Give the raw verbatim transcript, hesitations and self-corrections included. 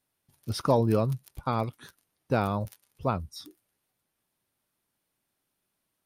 Ysgolion, parc, dal, plant.